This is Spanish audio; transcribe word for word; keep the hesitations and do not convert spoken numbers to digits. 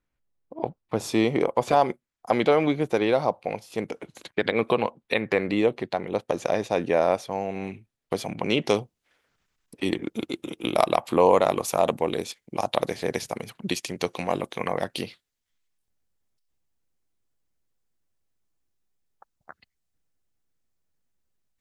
Oh, pues sí, o sea, a mí también me gustaría ir a Japón. Siento que tengo cono- entendido que también los paisajes allá son, pues son bonitos. Y la, la flora, los árboles, los atardeceres también son distintos como a lo que uno ve aquí.